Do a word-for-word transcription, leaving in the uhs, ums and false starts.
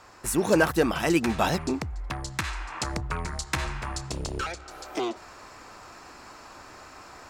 Suche nach dem heiligen Balken?